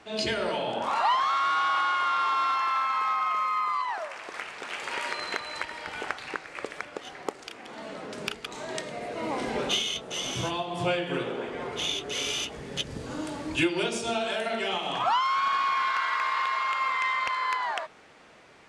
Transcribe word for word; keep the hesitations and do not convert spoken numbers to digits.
Carol. Prom favorite, Julissa Aragon.